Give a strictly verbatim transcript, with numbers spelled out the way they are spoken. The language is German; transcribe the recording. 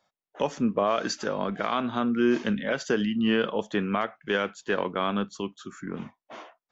Offenbar ist der Organhandel in erster Linie auf den Marktwert der Organe zurückzuführen.